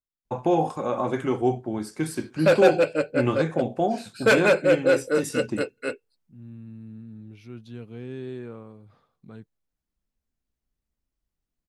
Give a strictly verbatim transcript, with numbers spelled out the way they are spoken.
Rapport euh, avec le repos, est-ce que c'est plutôt une récompense ou bien une nécessité? Hmm, je dirais, euh, bah,